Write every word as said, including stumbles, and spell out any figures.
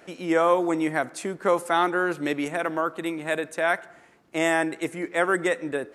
C E O when you have two co-founders, maybe head of marketing, head of tech. And if you ever get into